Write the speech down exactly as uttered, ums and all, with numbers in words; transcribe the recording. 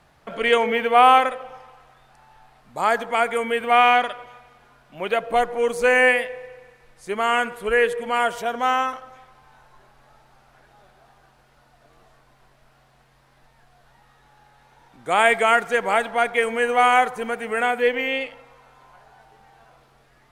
प्रिय उम्मीदवार, भाजपा के उम्मीदवार मुजफ्फरपुर से श्रीमान सुरेश कुमार शर्मा, गायघाट से भाजपा के उम्मीदवार श्रीमती वीणा देवी,